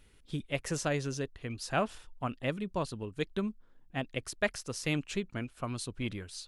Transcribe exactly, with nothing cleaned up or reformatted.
He exercises it himself on every possible victim and expects the same treatment from his superiors.